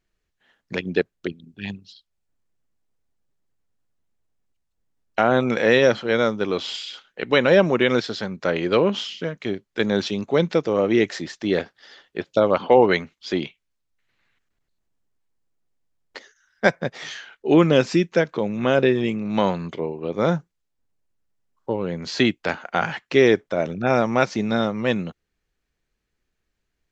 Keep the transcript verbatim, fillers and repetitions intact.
La independencia. Ah, ellas eran de los... eh, Bueno, ella murió en el sesenta y dos, ya que en el cincuenta todavía existía. Estaba joven, sí. Una cita con Marilyn Monroe, ¿verdad? Jovencita. Ah, ¿qué tal? Nada más y nada menos.